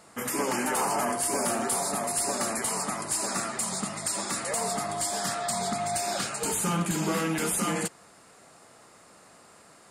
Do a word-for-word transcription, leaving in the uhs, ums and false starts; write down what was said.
The sun can burn your sun.